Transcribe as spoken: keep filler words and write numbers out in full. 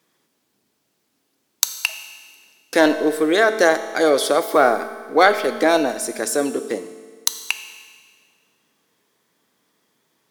Kan Ofori-Atta ayɛ ɔsoafo a wahwɛ Ghana sikasɛm do pɛn.